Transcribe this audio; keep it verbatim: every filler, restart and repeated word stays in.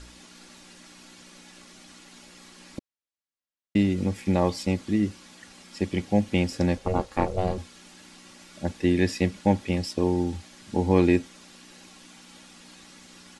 E no final sempre, sempre compensa, né? Colocar lá a trilha sempre compensa o, o rolê.